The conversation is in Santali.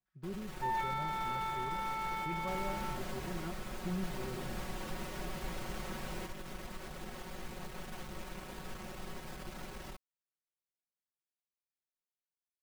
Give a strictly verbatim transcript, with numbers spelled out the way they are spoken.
ᱫᱩᱨᱤᱵᱽ ᱵᱚᱨᱫᱷᱚᱱᱟ ᱱᱟᱜᱯᱩᱨ ᱵᱤᱞᱣᱭᱟ ᱵᱩᱨᱩ ᱨᱮᱱᱟᱜ ᱥᱩᱢᱩᱝ ᱨᱩᱣᱟᱹᱲ ᱢᱮ᱾